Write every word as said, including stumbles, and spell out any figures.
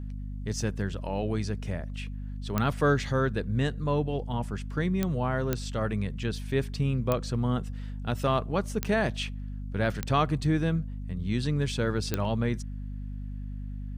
It's that there's always a catch. So when I first heard that Mint Mobile offers premium wireless starting at just fifteen bucks a month, I thought, what's the catch? But after talking to them and using their service, it all made sense.